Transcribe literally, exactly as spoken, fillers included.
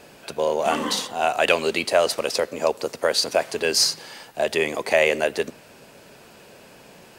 And uh, I don't know the details, but I certainly hope that the person affected is uh, doing okay and that it didn't